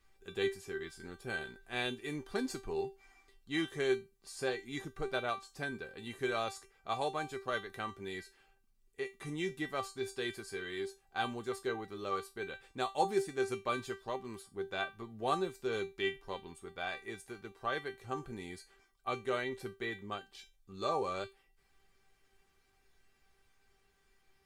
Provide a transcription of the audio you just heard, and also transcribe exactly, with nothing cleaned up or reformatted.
a data series in return. And in principle, you could say you could put that out to tender, and you could ask a whole bunch of private companies, it, can you give us this data series, and we'll just go with the lowest bidder. Now, obviously, there's a bunch of problems with that, but one of the big problems with that is that the private companies are going to bid much lower